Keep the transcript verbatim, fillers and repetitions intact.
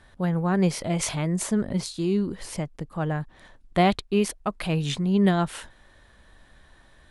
"When one is as handsome as you," said the collar, "that is occasion enough."